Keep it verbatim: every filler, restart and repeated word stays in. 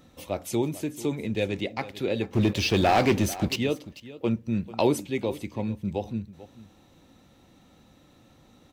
Fraktionssitzung, in der wir die aktuelle politische Lage diskutiert und einen Ausblick auf die kommenden Wochen